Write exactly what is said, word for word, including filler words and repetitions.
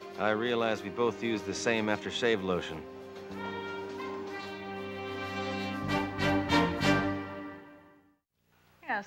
I realize we both use the same aftershave lotion. Yes,